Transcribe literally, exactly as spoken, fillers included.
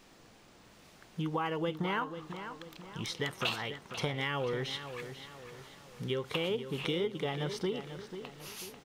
You wide awake now? You slept for like ten hours. You okay? You good? You got enough sleep?